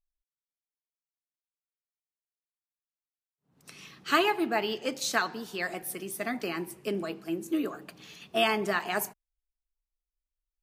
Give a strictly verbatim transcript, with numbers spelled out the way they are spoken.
Hi everybody, it's Shelby here at City Center Dance in White Plains, New York. And uh, as